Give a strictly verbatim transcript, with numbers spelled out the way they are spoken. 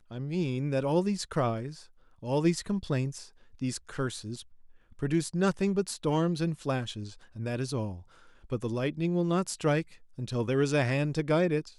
I mean that all these cries, all these complaints, these curses, produce nothing but storms and flashes, and that is all. But the lightning will not strike until there is a hand to guide it.